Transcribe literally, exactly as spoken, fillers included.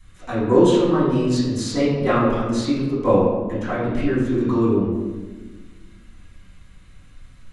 I rose from my knees and sank down upon the seat of the boat and tried to peer through the gloom.